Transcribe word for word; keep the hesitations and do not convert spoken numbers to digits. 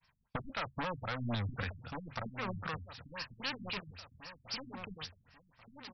Это основа правильного проекта. Правильный вопрос.